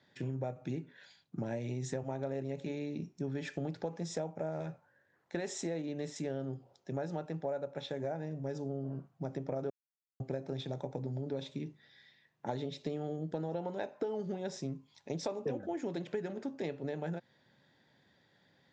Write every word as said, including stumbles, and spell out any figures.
o Mbappé, mas é uma galerinha que eu vejo com muito potencial para crescer aí nesse ano. Tem mais uma temporada para chegar, né? Mais um, uma temporada completa antes da Copa do Mundo. Eu acho que a gente tem um panorama, não é tão ruim assim. A gente só não tem um conjunto, a gente perdeu muito tempo, né? Mas não é